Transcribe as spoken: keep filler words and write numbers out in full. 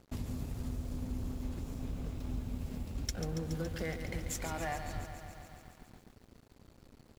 Oh, look at it. It's got a